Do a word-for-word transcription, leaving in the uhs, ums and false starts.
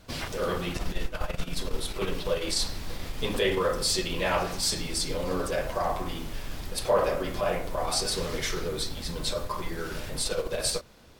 the early to mid nineties when it was put in place in favor of the city. Now that the city is the owner of that property, as part of that replanning process, we want to make sure those easements are cleared, and so that's the